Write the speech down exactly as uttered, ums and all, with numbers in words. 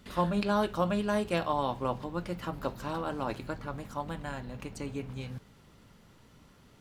เขาไม่ไล่เขาไม่ไล่แกออกหรอกเพราะว่าแกทำกับข้าวอร่อยแกก็ทำให้เขามานานแล้วแกใจเย็นๆ